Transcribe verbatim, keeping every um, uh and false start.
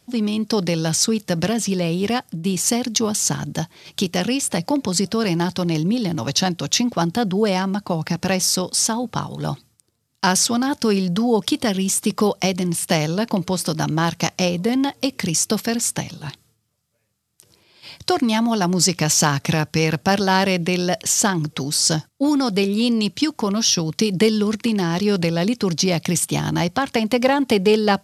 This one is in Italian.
movimento della suite brasileira di Sergio Assad, chitarrista e compositore nato nel millenovecentocinquantadue a Mococa presso Sao Paulo. Ha suonato il duo chitarristico Eden Stella, composto da Mark Eden e Christopher Stella. Torniamo alla musica sacra per parlare del Sanctus, uno degli inni più conosciuti dell'ordinario della liturgia cristiana e parte integrante della